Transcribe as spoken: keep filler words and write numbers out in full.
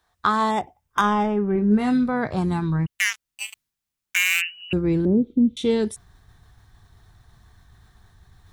I I remember and I'm re- the relationships